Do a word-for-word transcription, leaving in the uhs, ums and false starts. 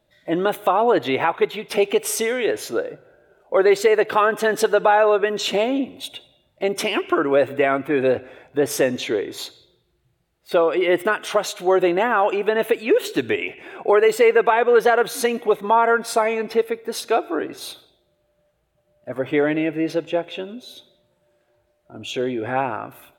And mythology, how could you take it seriously? Or they say the contents of the Bible have been changed and tampered with down through the, the centuries. So it's not trustworthy now, even if it used to be. Or they say the Bible is out of sync with modern scientific discoveries. Ever hear any of these objections? I'm sure you have.